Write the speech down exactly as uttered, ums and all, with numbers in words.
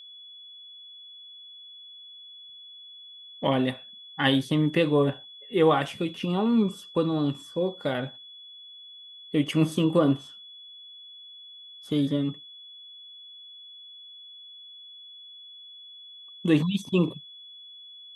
Olha, aí você me pegou. Eu acho que eu tinha uns, quando lançou, cara, eu tinha uns cinco anos, seis anos. dois mil e cinco.